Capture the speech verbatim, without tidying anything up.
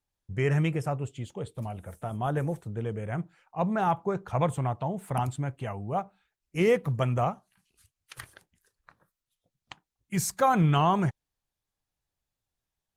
بے رحمی کے ساتھ اس چیز کو استعمال کرتا ہے. مال مفت دل بے رحم. اب میں آپ کو ایک خبر سناتا ہوں فرانس میں کیا ہوا. ایک بندہ, اس کا نام ہے